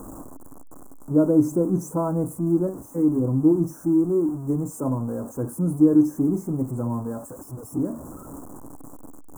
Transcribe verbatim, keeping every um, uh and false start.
Ya da işte üç tane fiile şey diyorum, bu üç fiili geniş zamanda yapacaksınız, diğer üç fiili şimdiki zamanda yapacaksınız diye.